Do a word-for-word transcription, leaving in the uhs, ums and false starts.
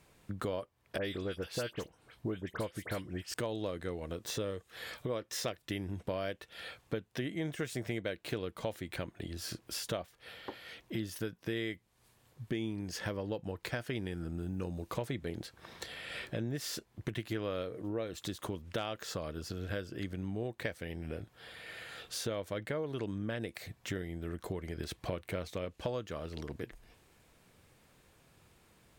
got a leather satchel with the coffee company Skoal logo on it, so I got sucked in by it. But the interesting thing about Killer Coffee Company's stuff is that their beans have a lot more caffeine in them than normal coffee beans, and this particular roast is called Dark Ciders, and it has even more caffeine in it. So if I go a little manic during the recording of this podcast, I apologise a little bit.